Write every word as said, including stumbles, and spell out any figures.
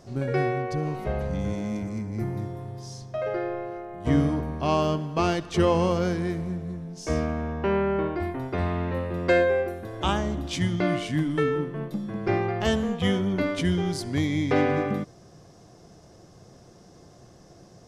meant of peace. You are my choice. I choose you, and you choose me.